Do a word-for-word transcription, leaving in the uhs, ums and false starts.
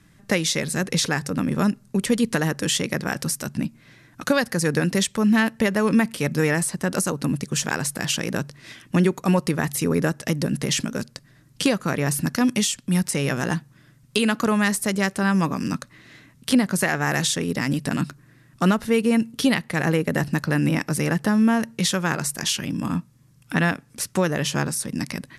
Te is érzed, és látod, ami van, úgyhogy itt a lehetőséged változtatni. A következő döntéspontnál például megkérdőjelezheted az automatikus választásaidat, mondjuk a motivációidat egy döntés mögött. Ki akarja ezt nekem, és mi a célja vele? Én akarom ezt egyáltalán magamnak? Kinek az elvárásai irányítanak? A nap végén kinek kell elégedetnek lennie az életemmel és a választásaimmal? Erre spoileres válasz, hogy neked.